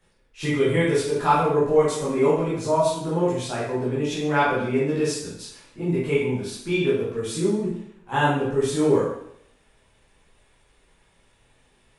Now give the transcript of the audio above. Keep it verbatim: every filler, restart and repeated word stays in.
She could hear the staccato reports from the open exhaust of the motorcycle diminishing rapidly in the distance, indicating the speed of the pursued and the pursuer.